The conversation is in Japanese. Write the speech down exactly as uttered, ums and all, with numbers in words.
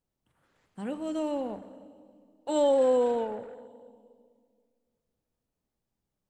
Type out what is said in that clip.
なるほど。おー。